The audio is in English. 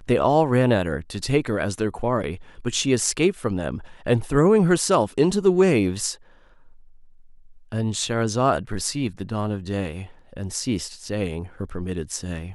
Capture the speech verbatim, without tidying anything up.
They all ran at her to take her as their quarry, but she escaped from them, and throwing herself into the waves. And Shahrazad perceived the dawn of day, and ceased saying her permitted say.